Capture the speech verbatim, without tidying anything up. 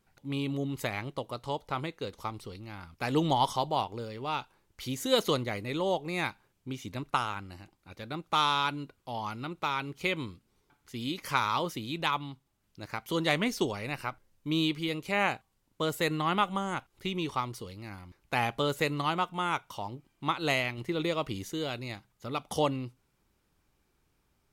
มีมุมแสงตกกระทบทำให้เกิดความสวยงามแต่ลุงหมอขอบอกเลยว่าผีเสื้อส่วนใหญ่ในโลกเนี่ยมีสีน้ำตาลนะฮะอาจจะน้ำตาลอ่อนน้ำตาลเข้มสีขาวสีดำนะครับส่วนใหญ่ไม่สวยนะครับมีเพียงแค่เปอร์เซ็นต์น้อยมากๆที่มีความสวยงามแต่เปอร์เซ็นต์น้อยมากๆของแมลงที่เราเรียกว่าผีเสื้อเนี่ยสำหรับคน